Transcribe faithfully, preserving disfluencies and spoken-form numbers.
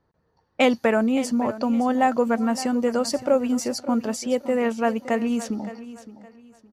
El peronismo tomó la gobernación de doce provincias contra siete del radicalismo.